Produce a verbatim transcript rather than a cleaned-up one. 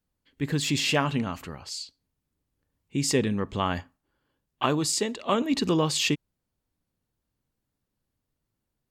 because she's shouting after us." He said in reply, "I was sent only to the lost sheep."